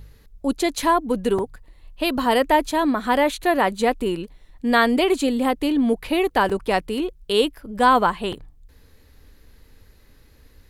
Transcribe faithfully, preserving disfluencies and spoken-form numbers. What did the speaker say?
उचछा बुद्रुक हे भारताच्या महाराष्ट्र राज्यातील नांदेड जिल्ह्यातील मुखेड तालुक्यातील एक गाव आहे.